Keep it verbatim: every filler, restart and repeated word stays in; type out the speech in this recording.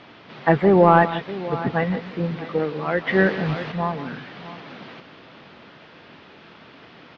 As they watched, the planet seemed to grow larger and smaller.